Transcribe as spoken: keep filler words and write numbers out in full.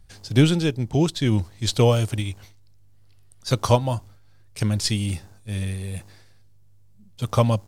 Så det er jo sådan set en positiv historie, fordi så kommer, kan man sige, øh, så kommer